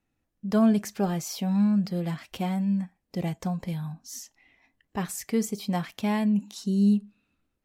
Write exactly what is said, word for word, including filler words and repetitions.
dans l'exploration de l'arcane de la tempérance, parce que c'est une arcane qui